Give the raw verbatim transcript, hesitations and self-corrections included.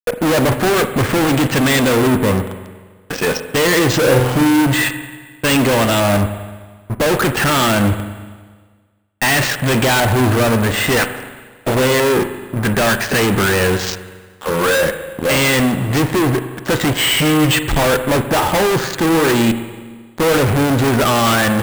Yeah, before before we get to Mando looping, yes. There is a huge thing going on. Bo-Katan asked the guy who's running the ship where the Darksaber is. Correct. Yeah. And this is such a huge part. Like the whole story sort of hinges on